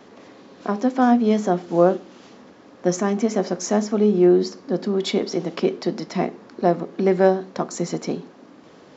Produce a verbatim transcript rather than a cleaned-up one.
After five years of work, the scientists have successfully used the two chips in the kit to detect liver toxicity.